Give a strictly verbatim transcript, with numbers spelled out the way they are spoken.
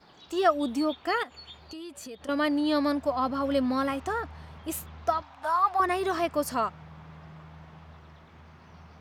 वित्तीय उद्योगका केही क्षेत्रमा नियमनको अभावले मलाई त स्तब्ध बनाइरहेको छ।